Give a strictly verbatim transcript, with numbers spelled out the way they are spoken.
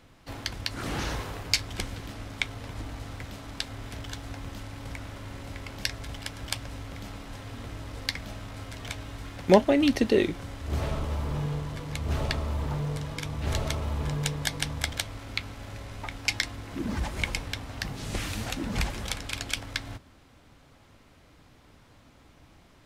What do I need to do?